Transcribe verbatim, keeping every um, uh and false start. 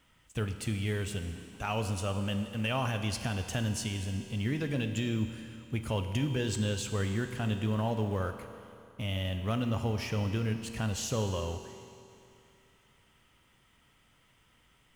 thirty-two years and thousands of them, and, and they all have these kind of tendencies, and, and you're either going to do, we call do business, where you're kind of doing all the work and running the whole show and doing it kind of solo,